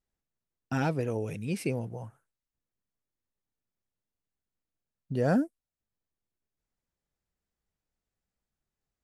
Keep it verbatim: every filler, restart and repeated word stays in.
Ah, pero buenísimo, po. ¿Ya?